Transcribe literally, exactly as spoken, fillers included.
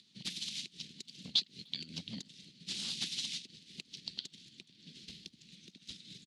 Let's look down here.